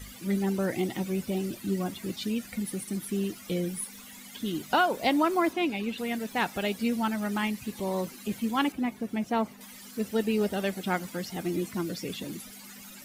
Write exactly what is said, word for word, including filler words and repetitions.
remember in everything you want to achieve, consistency is key. Oh, and one more thing. I usually end with that, but I do want to remind people, if you want to connect with myself, with Libby, with other photographers having these conversations,